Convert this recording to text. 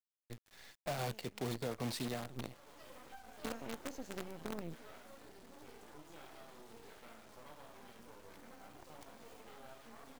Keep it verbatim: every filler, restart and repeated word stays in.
uh, che puoi consigliarmi? Ma questo secondo voi?